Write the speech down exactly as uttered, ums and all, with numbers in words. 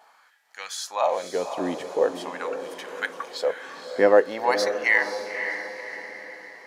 go slow and go through each chord so we don't move too quickly. So we have our E voicing here.